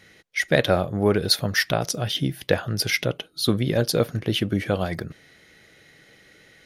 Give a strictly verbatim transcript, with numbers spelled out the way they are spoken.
Später wurde es vom Staatsarchiv der Hansestadt sowie als öffentliche Bücherei genutzt.